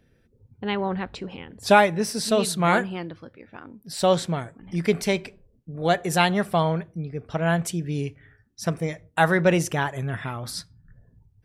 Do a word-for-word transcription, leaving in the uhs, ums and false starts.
And I won't have two hands. Sorry, this is so you need smart. One hand to flip your phone. So smart. You can take what is on your phone and you can put it on T V, something that everybody's got in their house.